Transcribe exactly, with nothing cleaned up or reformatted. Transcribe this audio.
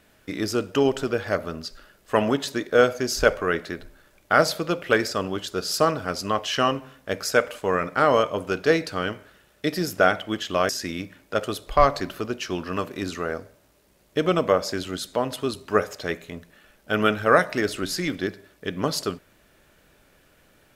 is a door to the heavens, from which the earth is separated. As for the place on which the sun has not shone, except for an hour of the daytime, it is that which lies in the sea that was parted for the children of Israel. Ibn Abbas's response was breathtaking, and when Heraclius received it, it must have